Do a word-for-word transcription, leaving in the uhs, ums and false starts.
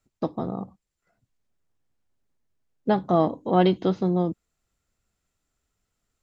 たかな。なんか、割とその、